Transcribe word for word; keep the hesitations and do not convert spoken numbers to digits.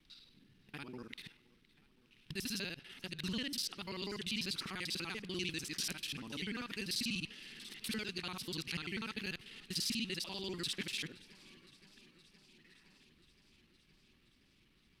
at work. This is a, a glimpse of our Lord Jesus Christ that I believe is exceptional. You're not going to see throughout the Gospels of John. You're not going to see this all over Scripture.